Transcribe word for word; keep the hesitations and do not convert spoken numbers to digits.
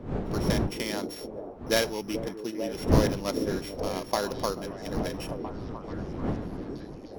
percent chance that it will be completely destroyed unless there's uh, fire department intervention.